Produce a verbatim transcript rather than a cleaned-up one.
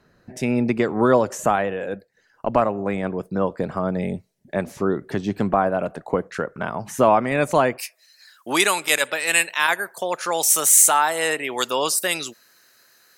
to get real excited about a land with milk and honey and fruit, because you can buy that at the Quick Trip now. So, I mean, it's like, we don't get it. But in an agricultural society where those things